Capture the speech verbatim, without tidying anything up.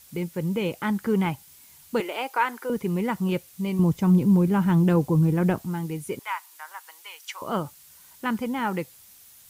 đến vấn đề an cư này. Bởi lẽ có an cư thì mới lạc nghiệp, nên một trong những mối lo hàng đầu của người lao động mang đến diễn đàn đó là vấn đề chỗ ở. Làm thế nào để